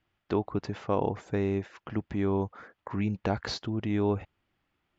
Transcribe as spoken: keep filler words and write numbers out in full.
DokuTV, Fave, Glupio, Green Duck Studio,